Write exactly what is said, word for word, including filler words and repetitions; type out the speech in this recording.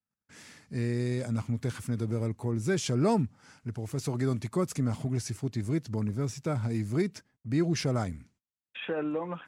אנחנו תכף נדבר על כל זה. שלום לפרופסור גדעון טיקוצקי מהחוג לספרות עברית באוניברסיטה העברית בירושלים. שלום לך.